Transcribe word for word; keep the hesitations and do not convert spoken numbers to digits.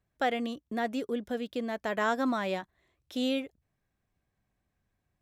താമിരബരണി നദി ഉത്ഭവിക്കുന്ന തടാകമായ കീഴ്